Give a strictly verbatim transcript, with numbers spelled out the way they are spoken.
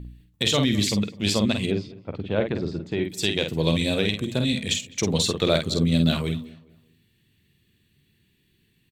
És ami viszont, viszont nehéz, tehát hogyha elkezdesz egy céget valamilyenre építeni, és csomószor találkozom ilyennel, hogy